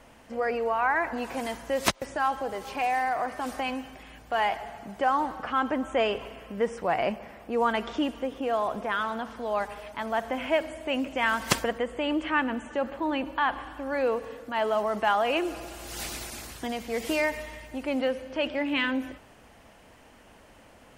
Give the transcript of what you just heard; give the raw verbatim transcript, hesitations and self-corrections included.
Where you are, you can assist yourself with a chair or something, but don't compensate this way. You want to keep the heel down on the floor and let the hips sink down, but at the same time, I'm still pulling up through my lower belly. And if you're here, you can just take your hands